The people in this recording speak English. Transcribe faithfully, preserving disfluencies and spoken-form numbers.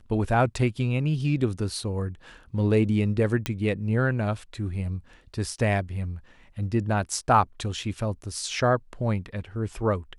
But without taking any heed of the sword, Milady endeavored to get near enough to him to stab him, and did not stop till she felt the sharp point at her throat.